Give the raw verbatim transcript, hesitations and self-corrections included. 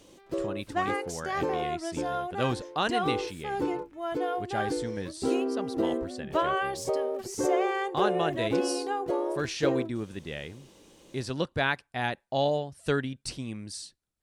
twenty twenty-four N B A season. For those uninitiated, which I assume is some small percentage of you, on Mondays, first show we do of the day is a look back at all thirty teams